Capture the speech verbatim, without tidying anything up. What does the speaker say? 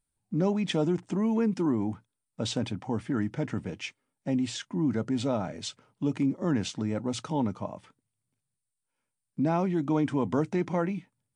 "Know each other through and through," assented Porfiri Petrovitch, and he screwed up his eyes, looking earnestly at Raskolnikov. "Now you're going to a birthday party?"